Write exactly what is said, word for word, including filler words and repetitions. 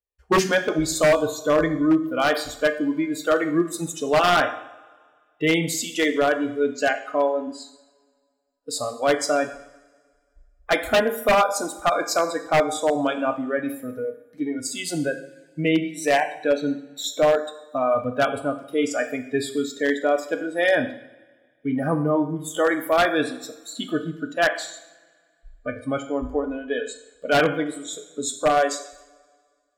which meant that we saw the starting group that I suspected would be the starting group since July. Dame, C J Rodney Hood, Zach Collins, Hassan Whiteside. I kind of thought, since it sounds like Pau Gasol might not be ready for the beginning of the season, that maybe Zach doesn't start, uh, but that was not the case. I think this was Terry Stotts' tip in his hand. We now know who the starting five is. It's a secret he protects, like it's much more important than it is. But I don't think this was a surprise.